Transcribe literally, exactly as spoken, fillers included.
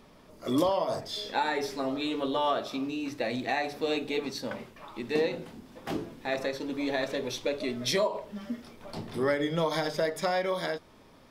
A large. Alright, Slum, we gave him a large. He needs that. He asked for it, give it to him. You dig? Hashtag salute to you, hashtag respect your jaw. You already know, hashtag title, hashtag